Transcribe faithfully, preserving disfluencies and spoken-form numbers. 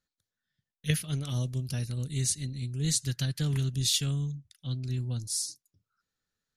If an album title is in English, the title will be shown only once.